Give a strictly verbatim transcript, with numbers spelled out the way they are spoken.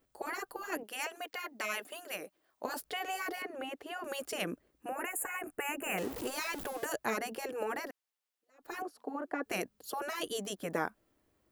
ᱠᱚᱲᱟ ᱠᱚᱣᱟᱜ ᱜᱮᱞ ᱢᱤᱴᱟᱨ ᱰᱟᱭᱵᱷᱤᱝ ᱨᱮ ᱚᱥᱴᱨᱮᱞᱤᱭᱟ ᱨᱮᱱ ᱢᱮᱛᱷᱤᱭᱩ ᱢᱤᱪᱮᱢ ᱢᱚᱬᱮ ᱥᱟᱭ ᱯᱮ ᱜᱮᱞ ᱮᱭᱟᱭ ᱴᱩᱰᱟᱹᱜ ᱟᱨᱮ ᱜᱮᱞ ᱢᱚᱬᱮ ᱨᱮ ᱞᱟᱯᱷᱟᱝ ᱥᱠᱳᱨ ᱠᱟᱛᱮᱫ ᱥᱚᱱᱟᱭ ᱤᱫᱤ ᱠᱮᱫᱟ ᱾